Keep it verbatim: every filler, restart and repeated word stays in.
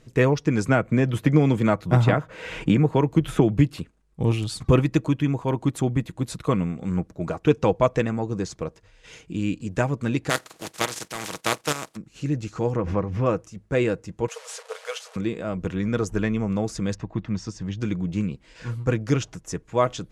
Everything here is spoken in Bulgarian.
Те още не знаят, не е достигнала новината до ага. тях и има хора, които са убити. Ужас. Първите, които има хора, които са убити, които са такова, но, но когато е тълпа, те не могат да я спрат. И, и дават, нали, как отваря се там вратата, хиляди хора върват и пеят и почват да се прегръщат. Нали? Берлин е разделен, има много семейства, които не са се виждали години. Mm-hmm. Прегръщат се, плачат,